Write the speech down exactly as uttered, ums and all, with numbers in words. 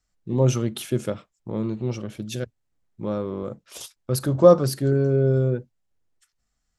Moi, j'aurais kiffé faire. Moi, honnêtement, j'aurais fait direct. Ouais, ouais, ouais. Parce que quoi? Parce que